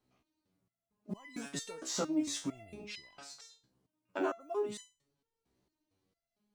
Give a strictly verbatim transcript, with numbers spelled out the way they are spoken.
Why do you have to start suddenly screaming, she asks. I'm not remoting.